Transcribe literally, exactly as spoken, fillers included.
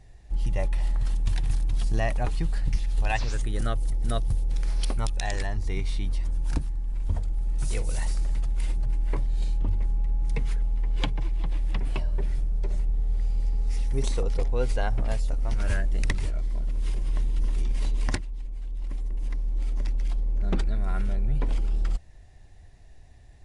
hideg lerakjuk, és akkor látjátok, hogy a nap, nap, nap ellenzés így jó lesz. Mit szóltok hozzá, ha ezt a kamerát én ide rakom? Így. Nem, nem áll meg mi?